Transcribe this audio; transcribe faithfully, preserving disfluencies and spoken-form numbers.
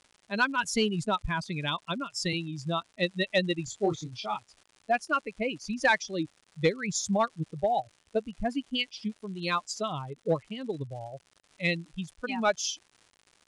And I'm not saying he's not passing it out. I'm not saying he's not, and, th and that he's forcing shots. That's not the case. He's actually very smart with the ball. But because he can't shoot from the outside or handle the ball, and he's pretty yeah. much